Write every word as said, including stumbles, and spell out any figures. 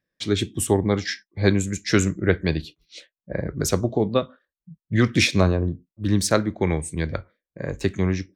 karşılaşıp bu sorunları henüz bir çözüm üretmedik. Ee, mesela bu konuda yurt dışından yani bilimsel bir konu olsun ya da e, teknolojik